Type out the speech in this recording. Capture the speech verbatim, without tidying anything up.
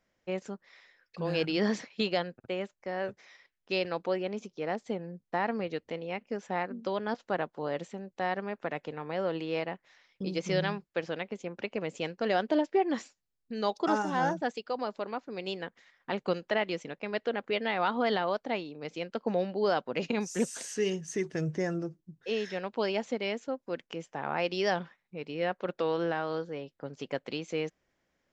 eso, con claro. heridas gigantescas, que no podía ni siquiera sentarme. Yo tenía que usar donas para poder sentarme, para que no me doliera. Y yo he sido Ujú. una persona que siempre que me siento levanto las piernas, no cruzadas Ajá. así como de forma femenina, al contrario, sino que meto una pierna debajo de la otra y me siento como un Buda, por ejemplo. Sí, sí, te entiendo. Y yo no podía hacer eso porque estaba herida, herida por todos lados, de, con cicatrices.